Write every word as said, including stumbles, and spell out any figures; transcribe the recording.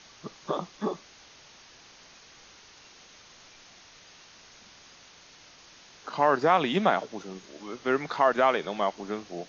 卡尔加里买护身符，为为什么卡尔加里能买护身符？